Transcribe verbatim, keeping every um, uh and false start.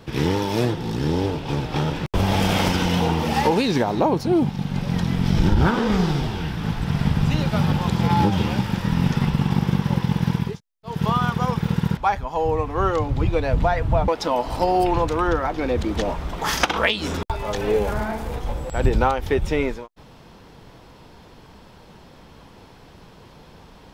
Oh, he just got low too. It's so fun, bro. Bike a hole on the road. When you go that bike, boy, go to a hole on the road. I go that be going crazy. Oh yeah. I did nine fifteens.